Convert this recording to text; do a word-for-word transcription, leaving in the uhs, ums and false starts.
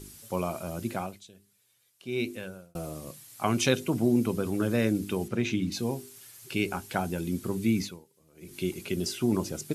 uh, di calce che uh, a un certo punto, per un evento preciso che accade all'improvviso e che, che nessuno si aspettava,